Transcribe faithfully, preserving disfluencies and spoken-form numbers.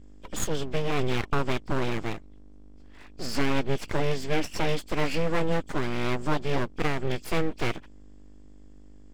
suzbijanje ove pojave. Zajedničko izvješće istraživanja koje je vodio Pravni centar